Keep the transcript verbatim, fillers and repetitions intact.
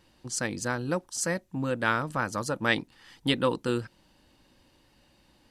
xảy ra lốc sét, mưa đá và gió giật mạnh, nhiệt độ từ